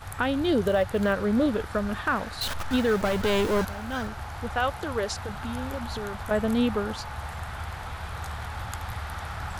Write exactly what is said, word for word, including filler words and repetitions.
I knew that I could not remove it from the house, either by day or by night, without the risk of being observed by the neighbors.